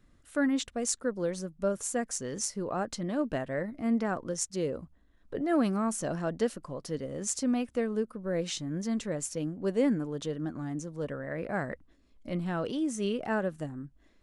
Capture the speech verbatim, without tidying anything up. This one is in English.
furnished by scribblers of both sexes who ought to know better and doubtless do, but knowing also how difficult it is to make their lucubrations interesting within the legitimate lines of literary art, and how easy out of them.